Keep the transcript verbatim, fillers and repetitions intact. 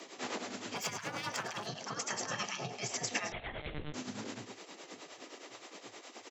Es es una company y gustas para any business premises.